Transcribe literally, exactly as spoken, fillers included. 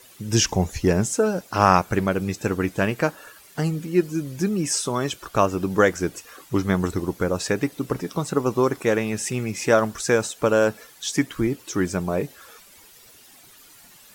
desconfiança à primeira-ministra britânica em dia de demissões por causa do Brexit. Os membros do grupo eurocético do Partido Conservador querem assim iniciar um processo para destituir Theresa May.